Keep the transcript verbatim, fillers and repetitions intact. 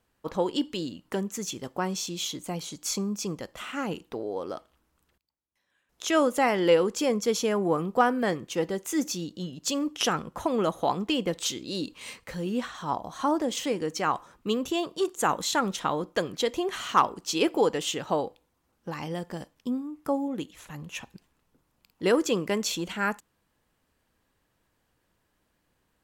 头一笔跟自己的关系实在是亲近的太多了。就在刘建这些文官们觉得自己已经掌控了皇帝的旨意，可以好好的睡个觉，明天一早上朝等着听好结果的时候，来了个阴沟里翻船。刘瑾跟其他